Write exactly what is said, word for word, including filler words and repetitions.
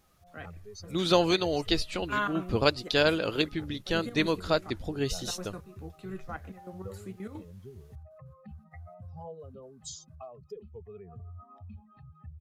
Ouais. Nous en venons aux questions du groupe radical, républicain, démocrate et progressiste.